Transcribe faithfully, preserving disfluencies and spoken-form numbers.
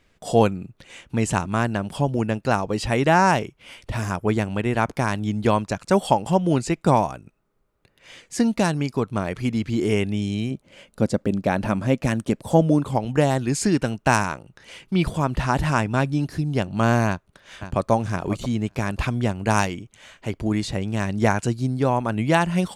คนไม่สามารถนำข้อมูลดังกล่าวไปใช้ได้ถ้าหากว่ายังไม่ได้รับการยินยอมจากเจ้าของข้อมูลเสียก่อนซึ่งการมีกฎหมาย พี ดี พี เอ นี้ก็จะเป็นการทำให้การเก็บข้อมูลของแบรนด์หรือสื่อต่างๆมีความท้าทายมากยิ่งขึ้นอย่างมากเพราะต้องหาวิธีในการทำอย่างไรให้ผู้ที่ใช้งานอยากจะยินยอมอนุญาตให้